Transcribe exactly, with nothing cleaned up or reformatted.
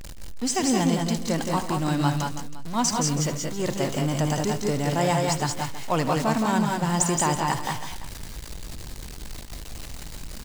Ystävillä ne tyttöjen apinoimat maskuliiniset piirteet ennen tätä tyttöiden räjähdystä olivat varmaan vähän sitä, että